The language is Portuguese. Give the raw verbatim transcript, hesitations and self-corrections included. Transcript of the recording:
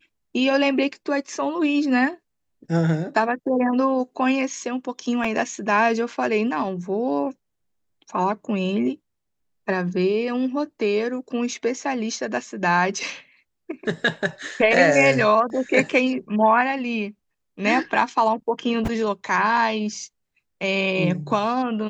E eu lembrei que tu é de São Luís, né? Aham. Tava querendo conhecer um pouquinho aí da cidade. Eu falei, não, vou falar com ele para ver um roteiro com um especialista da cidade. Quem É, melhor do que quem mora ali, né? Para falar um pouquinho dos locais, é, sim. quando